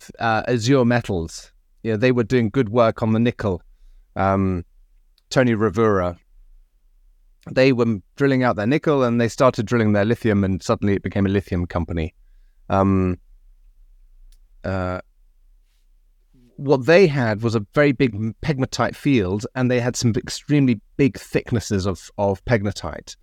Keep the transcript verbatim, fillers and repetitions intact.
uh, Azure Metals. You know, they were doing good work on the nickel. Um, Tony Ravura. They were drilling out their nickel, and they started drilling their lithium, and suddenly it became a lithium company. Um, uh, what they had was a very big pegmatite field, and they had some extremely big thicknesses of, of pegmatite.